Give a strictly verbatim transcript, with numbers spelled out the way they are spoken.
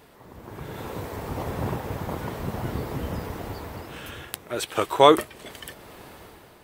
As per quote,